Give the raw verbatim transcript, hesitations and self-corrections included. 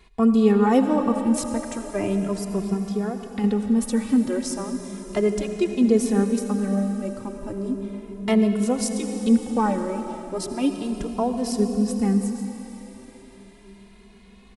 On the arrival of Inspector Vane of Scotland Yard and of Mister Henderson, a detective in the service of the railway company, an exhaustive inquiry was made into all the circumstances.